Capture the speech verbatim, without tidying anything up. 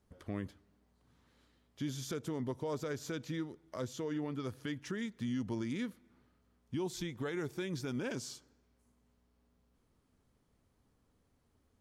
point. Jesus said to him, because I said to you, I saw you under the fig tree, do you believe? You'll see greater things than this.